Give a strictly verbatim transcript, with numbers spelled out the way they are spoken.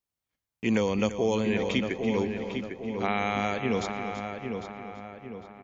you know, enough oil in it to keep it, you know, keep it, uh, you know, uh, you know, uh, you know.